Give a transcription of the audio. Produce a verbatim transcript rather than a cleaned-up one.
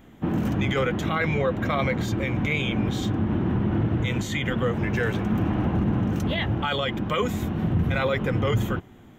you go to Time Warp Comics and Games in Cedar Grove, New Jersey. Yeah. I liked both, and I liked them both for